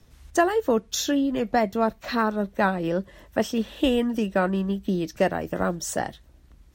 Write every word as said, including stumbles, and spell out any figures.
Dylai fod tri neu bedwar car ar gael, felly hen ddigon i ni gyd gyrraedd yr amser.